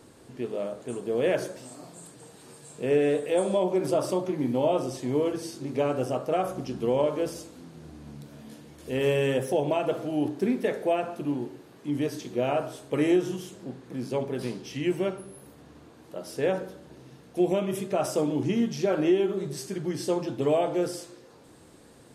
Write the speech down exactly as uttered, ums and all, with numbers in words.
pela, pelo DEOESP, é, é uma organização criminosa, senhores, ligada a tráfico de drogas, é, formada por trinta e quatro investigados, presos por prisão preventiva, tá certo? Com ramificação no Rio de Janeiro e distribuição de drogas